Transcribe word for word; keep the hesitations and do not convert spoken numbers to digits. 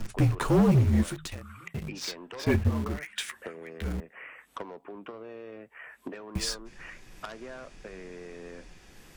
been calling you for ten minutes, said Marguerite from the window.